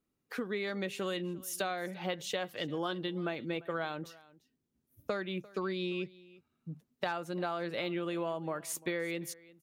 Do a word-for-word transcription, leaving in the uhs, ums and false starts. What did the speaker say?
career Michelin star head chef in London might make around thirty-three thousand dollars annually, while a more experienced